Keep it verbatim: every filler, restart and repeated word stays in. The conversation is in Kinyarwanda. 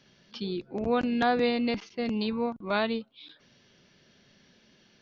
t uwo na bene se ni bo bari